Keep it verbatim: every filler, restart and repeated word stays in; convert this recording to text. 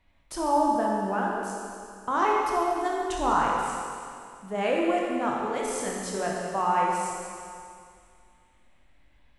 Told them once, I told them twice. They would not listen to advice.